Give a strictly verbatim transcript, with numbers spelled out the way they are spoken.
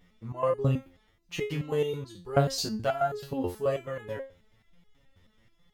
marbling chicken wings, breasts, and thighs full of flavor, and they're